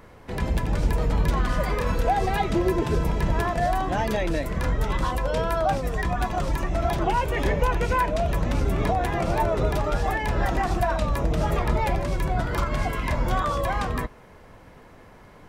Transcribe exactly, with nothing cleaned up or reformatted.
नहीं नहीं